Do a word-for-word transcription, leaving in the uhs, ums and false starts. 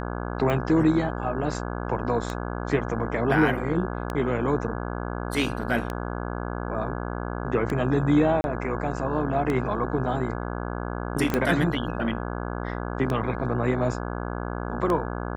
tú en teoría hablas por dos, ¿cierto? Porque hablas claro. lo de él y lo del otro. Sí, total. Wow. Yo al final del día quedo cansado de hablar y no hablo con nadie. Sí, totalmente, yo también. Sí, no le respondo a nadie más. No, pero